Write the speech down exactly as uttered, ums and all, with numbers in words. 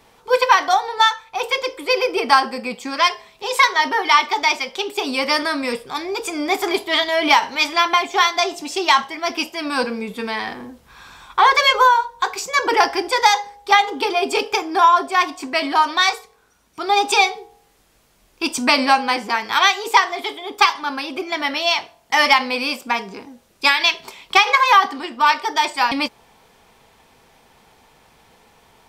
Bu sefer de onunla estetik güzeli diye dalga geçiyorlar. İnsanlar böyle arkadaşlar, kimseye yaranamıyorsun. Onun için nasıl istiyorsan öyle yap. Mesela ben şu anda hiçbir şey yaptırmak istemiyorum yüzüme. Ama tabii bu akışına bırakınca da yani gelecekte ne olacağı hiç belli olmaz. Bunun için hiç belli olmaz yani. Ama insanların sözünü takmamayı, dinlememeyi öğrenmeliyiz bence. Yani kendi hayatımız bu arkadaşlar.